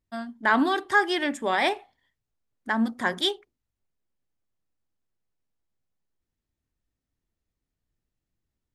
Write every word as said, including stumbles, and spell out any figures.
응. 나무 타기를 좋아해? 나무 타기?